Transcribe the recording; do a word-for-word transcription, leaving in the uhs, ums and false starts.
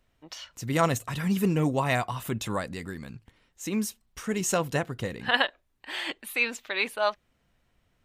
To be honest, I don't even know why I offered to write the agreement. Seems pretty self-deprecating. Seems pretty self